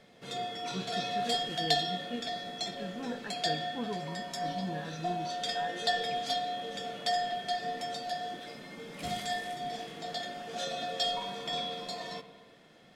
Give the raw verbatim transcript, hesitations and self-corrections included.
Restructuré et réhabilité, cette zone accueille aujourd'hui un gymnase municipal.